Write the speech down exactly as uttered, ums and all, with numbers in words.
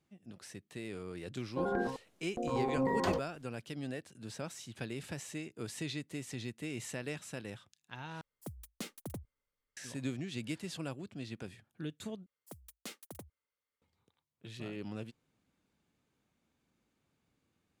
Donc c'était euh, il y a deux jours. Et il y a eu un gros débat dans la camionnette de savoir s'il fallait effacer euh, C G T, C G T et salaire, salaire. Ah. C'est devenu, j'ai guetté sur la route, mais j'ai pas vu. Le tour. De... J'ai ouais. mon avis.